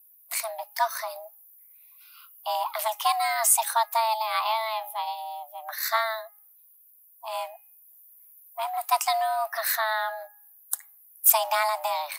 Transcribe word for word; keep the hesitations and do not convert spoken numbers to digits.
אתכם בתוכן, אבל כן השיחות האלה הערב ומחר, והם לתת לנו ככה צעידה לדרך.